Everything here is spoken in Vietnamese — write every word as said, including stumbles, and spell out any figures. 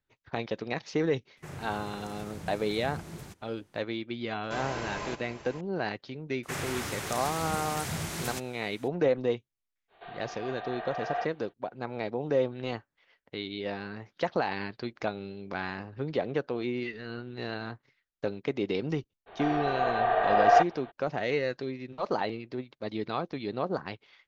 Khoan cho tôi ngắt xíu đi. À, tại vì á, ừ, tại vì bây giờ á, là tôi đang tính là chuyến đi của tôi sẽ có năm ngày bốn đêm đi. Giả sử là tôi có thể sắp xếp được năm ngày bốn đêm nha. Thì à, chắc là tôi cần bà hướng dẫn cho tôi ờ, ờ, từng cái địa điểm đi. Chứ ờ, đợi đợi xíu tôi có thể tôi nốt lại, tôi bà vừa nói tôi vừa nốt lại.